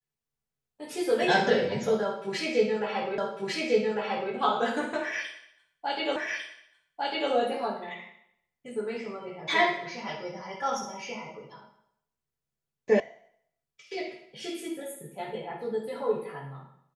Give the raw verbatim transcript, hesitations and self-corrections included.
那妻子为什啊，对，没错。么说的不是真正的海龟的不是真正的海龟汤的？啊，这个啊，这个逻辑好难。妻子为什么给他做的不他是海龟汤，还告诉他是海龟汤？对。是是妻子死前给他做的最后一餐吗？